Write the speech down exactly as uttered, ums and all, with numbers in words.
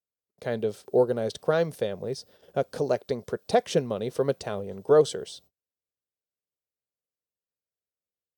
kind of organized crime families, uh, collecting protection money from Italian grocers.